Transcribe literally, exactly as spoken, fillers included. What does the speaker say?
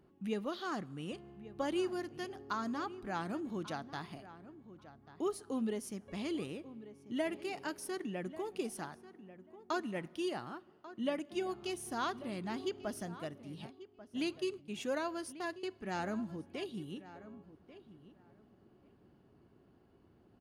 व्यवहार में परिवर्तन आना प्रारंभ हो जाता है। उस उम्र से पहले लड़के अक्सर लड़कों के साथ और लड़कियां लड़कियों के साथ रहना ही पसंद करती है, लेकिन किशोरावस्था के प्रारंभ होते ही